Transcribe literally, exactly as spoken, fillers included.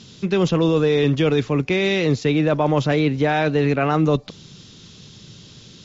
Un saludo de Jordi Folqué. Enseguida vamos a ir ya desgranando